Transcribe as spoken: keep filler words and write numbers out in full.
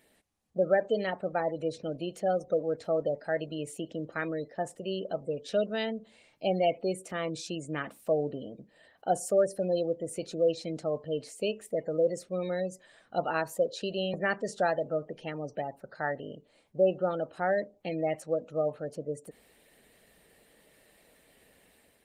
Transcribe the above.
The rep did not provide additional details, but we're told that Cardi B is seeking primary custody of their children and that this time she's not folding. A source familiar with the situation told Page Six that the latest rumors of Offset cheating is not the straw that broke the camel's back for Cardi. They've grown apart, and that's what drove her to this decision.